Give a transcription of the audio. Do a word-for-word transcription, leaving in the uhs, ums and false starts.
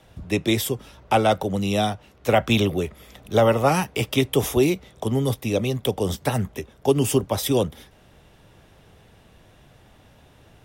de pesos a la comunidad trapilhue. La verdad es que esto fue con un hostigamiento constante, con usurpación,